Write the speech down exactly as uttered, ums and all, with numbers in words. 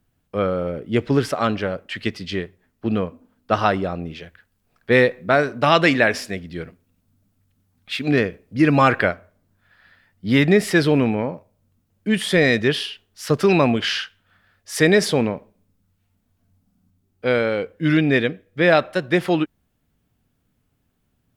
Eee, yapılırsa anca tüketici bunu daha iyi anlayacak. Ve ben daha da ilerisine gidiyorum. Şimdi bir marka yeni sezonumu üç senedir satılmamış sene sonu eee, ürünlerim veyahut da defolu